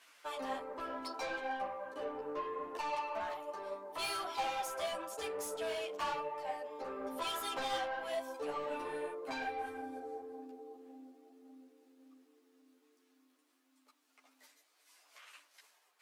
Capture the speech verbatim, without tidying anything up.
Find out. My few hair stands stick straight out, confusing it with your breath.